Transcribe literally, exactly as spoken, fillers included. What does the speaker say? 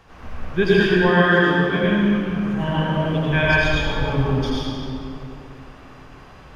This requires the women perform all the tasks of the host.